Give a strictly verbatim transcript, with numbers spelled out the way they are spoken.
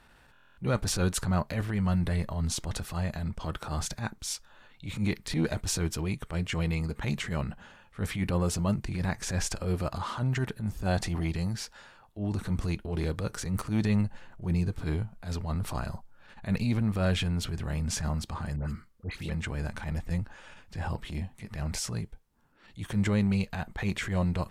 New episodes come out every Monday on Spotify and podcast apps. You can get two episodes a week by joining the Patreon. For a few dollars a month, you get access to over one hundred thirty readings, all the complete audiobooks, including Winnie the Pooh as one file, and even versions with rain sounds behind them, if you enjoy that kind of thing, to help you get down to sleep. You can join me at patreon.com